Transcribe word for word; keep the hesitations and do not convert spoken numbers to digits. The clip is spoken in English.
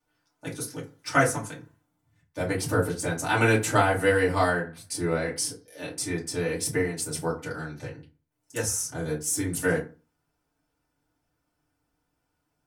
Like, just like try something. That makes perfect sense. I'm gonna try very hard to ex to to experience this work to earn thing. Yes, and it seems very.